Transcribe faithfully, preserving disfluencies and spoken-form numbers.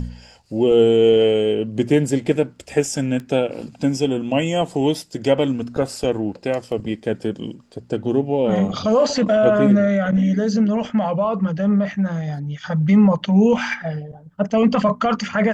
وبتنزل كده بتحس ان انت بتنزل المية في وسط جبل متكسر وبتاع، فكانت ال- كانت تجربة خلاص يبقى خطيرة. ن- يعني لازم نروح مع بعض ما دام احنا يعني حابين مطروح. آه، يعني حتى وانت فكرت في حاجة